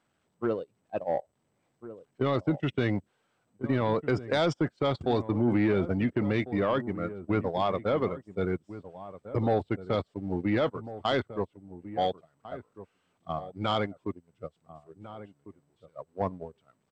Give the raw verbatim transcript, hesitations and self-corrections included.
really, at all. Really. You know, it's interesting. You know, as, as successful as the movie is, and you can make the argument with a lot of evidence that it's the most successful movie ever, highest grossing movie all time, uh, not including Adjustment, not including One More Time.